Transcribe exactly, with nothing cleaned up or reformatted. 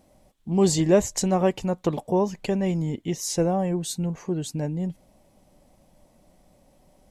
Mozilla tettnaɣ akken ad telqeḍ kan ayen i tesra i usnulfu d usnerni n Firefox.